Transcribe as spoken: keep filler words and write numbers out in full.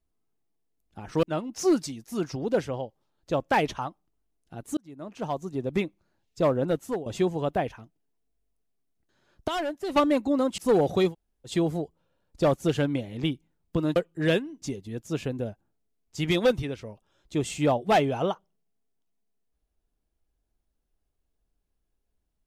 啊，说能自给自足的时候叫代偿，啊，自己能治好自己的病，叫人的自我修复和代偿。当然，这方面功能自我恢复修复，叫自身免疫力，不能人解决自身的疾病问题的时候，就需要外援了。